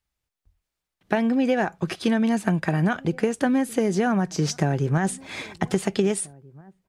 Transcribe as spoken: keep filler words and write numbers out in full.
番組ではお聞きの皆さんからのリクエストメッセージをお待ちしております。宛先です。